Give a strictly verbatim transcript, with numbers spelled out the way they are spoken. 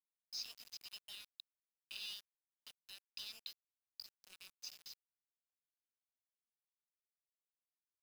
se describen eh, compartiendo sugerencias.